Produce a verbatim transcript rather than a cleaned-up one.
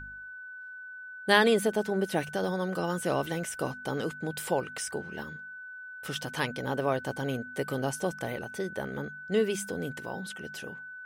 När han insett att hon betraktade honom gav han sig av längs gatan upp mot folkskolan. Första tanken hade varit att han inte kunde ha stått där hela tiden, men nu visste hon inte vad hon skulle tro.